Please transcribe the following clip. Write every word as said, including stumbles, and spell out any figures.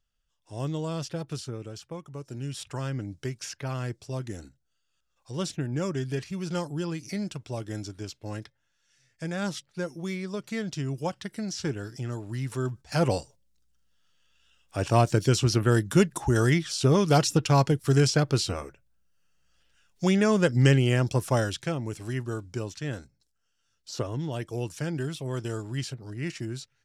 On the last episode, I spoke about the new Strymon Big Sky plugin. A listener noted that he was not really into plugins at this point and asked that we look into what to consider in a reverb pedal. I thought that this was a very good query, so that's the topic for this episode. We know that many amplifiers come with reverb built in. Some, like old Fenders or their recent reissues,